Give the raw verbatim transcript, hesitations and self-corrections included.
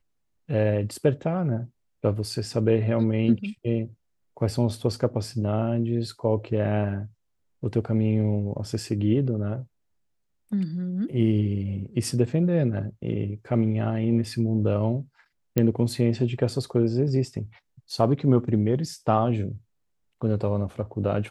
é, despertar, né? Para você saber realmente Uhum. quais são as tuas capacidades, qual que é o teu caminho a ser seguido, né? Uhum. E, e se defender, né? E caminhar aí nesse mundão, tendo consciência de que essas coisas existem. Sabe que o meu primeiro estágio, quando eu estava na faculdade,